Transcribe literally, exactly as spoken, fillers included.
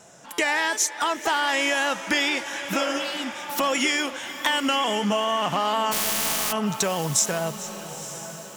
Catch on fire, be the rain for you and no more harm. Don't stop.